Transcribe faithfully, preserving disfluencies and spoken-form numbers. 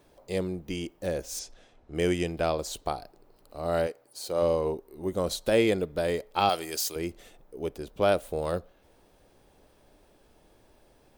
M D S, Million Dollar Spot. All right, so we're going to stay in the Bay, obviously, with this platform.